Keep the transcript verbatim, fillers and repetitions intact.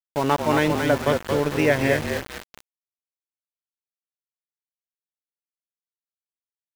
पौना पौना इंच लगभग तोड़ दिया है।